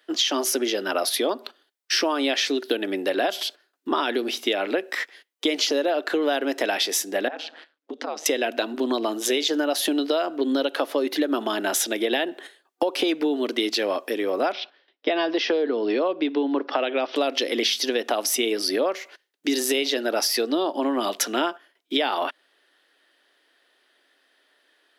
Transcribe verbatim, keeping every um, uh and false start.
şanslı bir jenerasyon. Şu an yaşlılık dönemindeler. Malum ihtiyarlık. Gençlere akıl verme telaşesindeler. Bu tavsiyelerden bunalan Z jenerasyonu da bunlara kafa ütüleme manasına gelen "Okey boomer" diye cevap veriyorlar. Genelde şöyle oluyor. Bir boomer paragraflarca eleştiri ve tavsiye yazıyor. Bir Z jenerasyonu onun altına "Ya